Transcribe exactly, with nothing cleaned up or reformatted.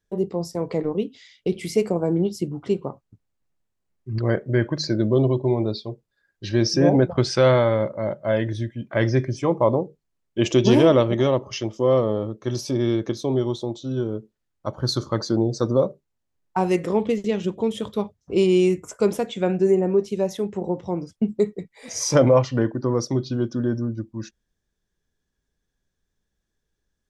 dépenser en calories et tu sais qu'en vingt minutes, c'est bouclé, quoi. Ouais, ben écoute, c'est de bonnes recommandations. Je vais essayer de Bon, mettre ça à, à, à exécu- à exécution, pardon, et je te dirai à ouais, la rigueur la prochaine fois euh, quels, c'est- quels sont mes ressentis euh, après ce fractionné. Ça te va? avec grand plaisir, je compte sur toi. Et comme ça, tu vas me donner la motivation pour reprendre. Ça marche. Ben écoute, on va se motiver tous les deux, du coup.